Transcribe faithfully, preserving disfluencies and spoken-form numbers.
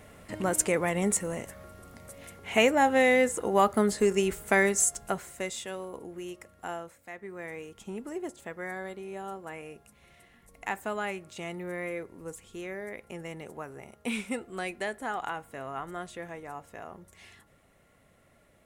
Let's get right into it. Hey lovers, welcome to the first official week of February. Can you believe it's February already, y'all? Like, I felt like January was here and then it wasn't. Like, that's how I feel. I'm not sure how y'all feel.